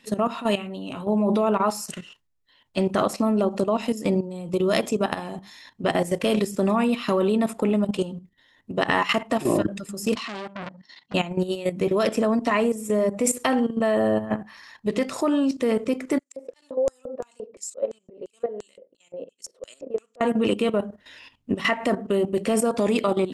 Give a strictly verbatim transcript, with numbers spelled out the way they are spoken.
بصراحة يعني هو موضوع العصر. انت اصلا لو تلاحظ ان دلوقتي بقى بقى الذكاء الاصطناعي حوالينا في كل مكان، بقى حتى في اه. تفاصيل حياتنا. يعني دلوقتي لو انت عايز تسأل، آه، بتدخل ت- تكتب تسأل، هو يرد عليك السؤال بالإجابة، ال- يعني السؤال يرد عليك بالإجابة، حتى ب- بكذا طريقة